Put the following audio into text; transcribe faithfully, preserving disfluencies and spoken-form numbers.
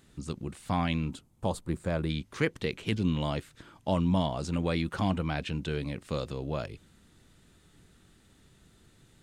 that would find possibly fairly cryptic hidden life on Mars in a way you can't imagine doing it further away.